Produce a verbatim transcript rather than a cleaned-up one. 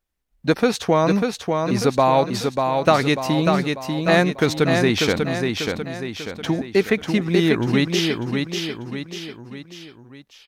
The first one, the first one is about, is about targeting, targeting and customization, and customization, customization to effectively reach, reach, reach, reach, reach.